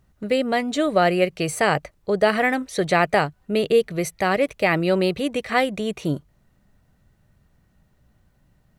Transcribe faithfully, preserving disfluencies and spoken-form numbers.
वे Manju warrior के साथ उदाहरणम सुजाता में एक विस्तारित कैमियो में भी दिखाई दी थीं।